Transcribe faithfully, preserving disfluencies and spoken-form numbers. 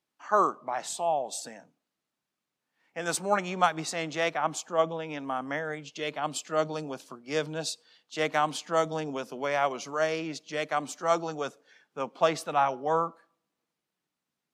hurt by Saul's sin. And this morning you might be saying, Jake, I'm struggling in my marriage. Jake, I'm struggling with forgiveness. Jake, I'm struggling with the way I was raised. Jake, I'm struggling with the place that I work.